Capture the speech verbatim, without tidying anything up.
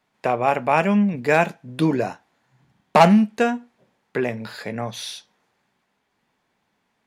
ta barbarum gardula, panta plengenos.